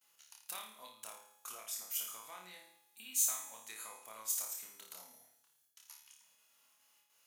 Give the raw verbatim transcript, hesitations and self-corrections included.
Tam oddał klacz na przechowanie i sam odjechał parostatkiem do domu.